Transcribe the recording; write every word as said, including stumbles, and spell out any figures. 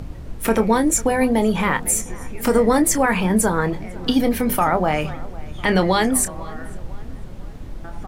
For the ones wearing many hats, for the ones who are hands-on, even from far away, and the ones